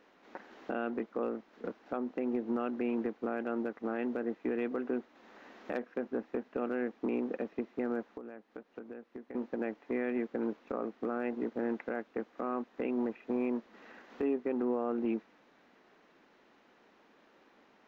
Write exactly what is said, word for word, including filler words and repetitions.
uh, because something is not being deployed on the client. But if you are able to access the Swift order, it means S C C M has full access to this. You can connect here, you can install client, you can interactive prompt, ping machine, so you can do all these